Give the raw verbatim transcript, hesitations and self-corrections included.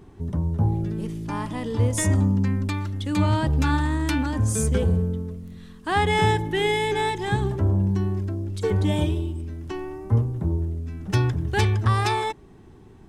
If I had listened to what my mother said, I'd have been at home today.